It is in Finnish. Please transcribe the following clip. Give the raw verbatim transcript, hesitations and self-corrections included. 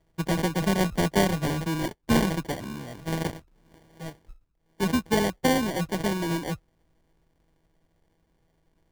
mitä sieltä herättää perheen siinä perhekännien. Ja sitten vielä toinen ehkä semmoinen, että